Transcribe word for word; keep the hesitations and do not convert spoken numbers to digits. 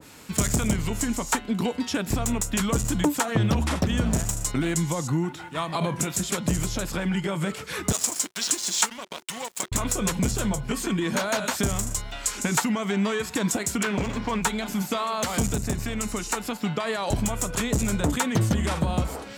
Zeig's dann in so vielen verfickten Gruppenchats an, ob die Leute die Zeilen auch kapieren. Leben war gut, ja, aber plötzlich war diese scheiß Reimliga weg. Das war für dich richtig schlimm, aber du verkamst dann noch nicht einmal bis in die Herz, ja. Nennst du mal wen Neues kennt, zeigst du den Runden von den ganzen Stars und erzählst denen voll stolz, dass du da ja auch mal vertreten in der Trainingsliga warst.